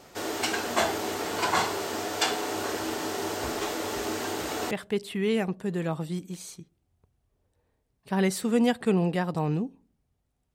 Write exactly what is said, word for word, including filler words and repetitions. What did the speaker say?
Perpétuer un peu de leur vie ici. Car les souvenirs que l'on garde en nous,